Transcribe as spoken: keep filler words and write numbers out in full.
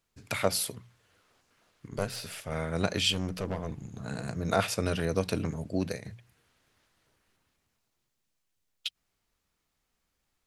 التحسن. بس فلا الجيم طبعا آه، من احسن الرياضات اللي موجودة يعني.